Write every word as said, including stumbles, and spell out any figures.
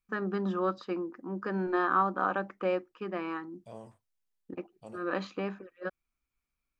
مثلًا binge watching ممكن أقعد أقرا كتاب كده يعني، اه. لكن انا ما بابقاش ليّا في الرياضة.